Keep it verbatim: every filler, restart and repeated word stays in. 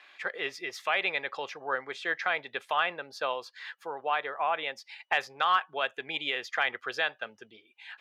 is is fighting in a culture war in which they're trying to define themselves for a wider audience as not what the media is trying to present them to be.